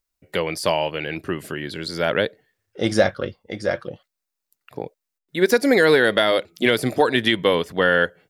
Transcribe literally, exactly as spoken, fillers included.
go and solve and improve for users. Is that right? Exactly. Exactly. Cool. You had said something earlier about, you know, it's important to do both, where